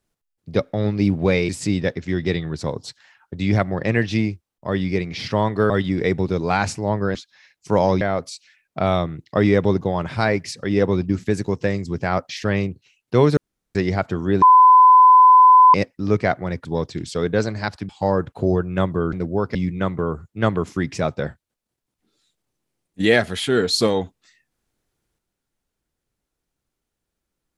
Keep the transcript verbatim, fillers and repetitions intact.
the only way to see that if you're getting results? Do you have more energy? Are you getting stronger? Are you able to last longer for all workouts? Um, are you able to go on hikes? Are you able to do physical things without strain? Those are that you have to really look at when it well too. So it doesn't have to be hardcore number in the workout. You number number freaks out there. Yeah, for sure. So